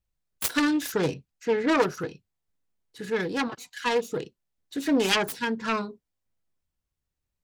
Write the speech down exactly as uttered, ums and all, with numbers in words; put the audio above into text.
掺水是热水，就是要么是开水，就是你要掺汤。